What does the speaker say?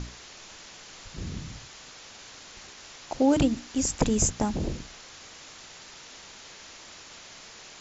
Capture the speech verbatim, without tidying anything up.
корень из триста